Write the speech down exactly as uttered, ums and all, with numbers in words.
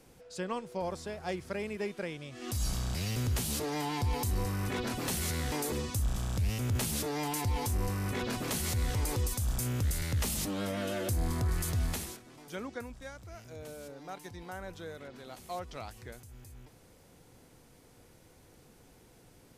se non forse ai freni dei treni. Gianluca Annunziata, eh, marketing manager della Alltrack.